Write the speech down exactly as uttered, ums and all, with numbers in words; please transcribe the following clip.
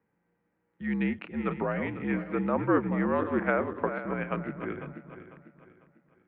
Unique in the brain is the number of neurons we have, approximately one hundred billion.